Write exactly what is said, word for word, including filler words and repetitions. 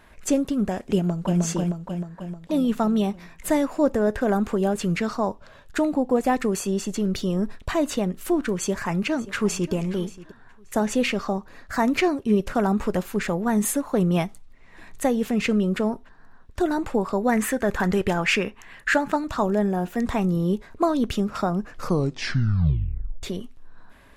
坚定的联盟关系。另一方面，在获得特朗普邀请之后，中国国家主席习近平派遣副主席韩正出席典礼。早些时候，韩正与特朗普的副手万斯会面。在一份声明中，特朗普和万斯的团队表示，双方讨论了芬太尼、贸易平衡和体。